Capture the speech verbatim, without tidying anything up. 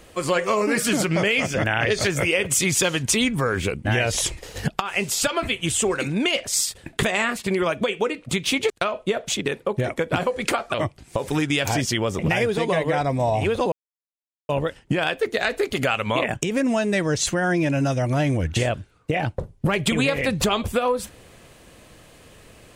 I was like, oh, this is amazing. Nice. This is the N C seventeen version. Nice. Yes. Uh, and some of it you sort of miss fast, and you're like, wait, what did, did she just? Oh, yep, she did. Okay, yep. Good. I hope he caught them. Hopefully the F C C I, wasn't like that. I was think all I got them all. He was all over it. Yeah, I think, I think you got them all. Yeah. Even when they were swearing in another language. Yeah. Yeah. Right. Do you we have to dump those?